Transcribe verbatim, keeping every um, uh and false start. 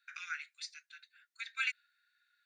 avalikustatud, kuid poli-